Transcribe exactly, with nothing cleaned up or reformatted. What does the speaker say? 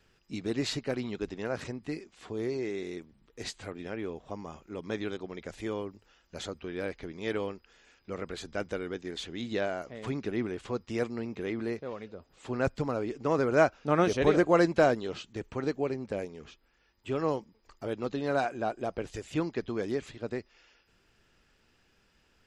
y ver ese cariño que tenía la gente fue extraordinario, Juanma. Los medios de comunicación, las autoridades que vinieron, los representantes del Betis y del Sevilla, sí. Fue increíble, fue tierno, increíble. Qué bonito. Fue un acto maravilloso. No, de verdad, no, no, después serio? de cuarenta años, después de cuarenta años, yo no, a ver, no tenía la, la, la percepción que tuve ayer, fíjate.